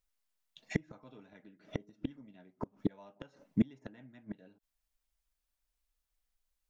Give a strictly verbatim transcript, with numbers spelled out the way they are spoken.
FIFA kodulehekülg heitis pilgu minevikku ja vaatas, millistel M M-idel